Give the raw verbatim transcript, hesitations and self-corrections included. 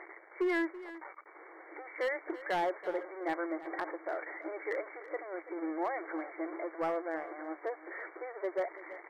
Cheers! Be sure to subscribe so that you never miss an episode. And if you're interested in receiving more information, as well as our analysis, please visit